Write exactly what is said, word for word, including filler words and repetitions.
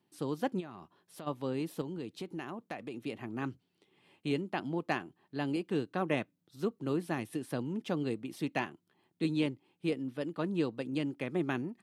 số rất nhỏ so với số người chết não tại bệnh viện hàng năm. Hiến tặng mô tạng là nghĩa cử cao đẹp giúp nối dài sự sống cho người bị suy tạng. Tuy nhiên, hiện vẫn có nhiều bệnh nhân kém may mắn